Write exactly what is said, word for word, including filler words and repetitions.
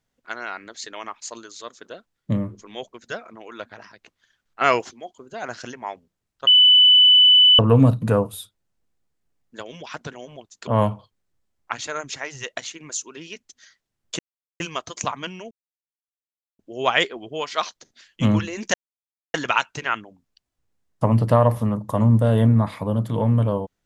انا عن نفسي لو انا حصل لي الظرف ده مم. وفي الموقف ده، انا اقول لك على حاجه. انا لو في الموقف ده انا هخليه مع امه. طب لو ما تتجوز؟ لو امه، حتى لو امه تتجوز، اه. عشان انا مش عايز اشيل مسؤوليه كلمه تطلع منه وهو عيق وهو شحط، يقول مم. لي انت اللي بعدتني عن امي. طب انت تعرف ان القانون بقى يمنع حضانة الام لو